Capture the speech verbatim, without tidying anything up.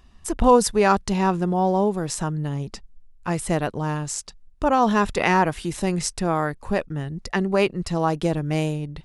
"Suppose we ought to have them all over some night," I said at last. "But I'll have to add a few things to our equipment and wait until I get a maid."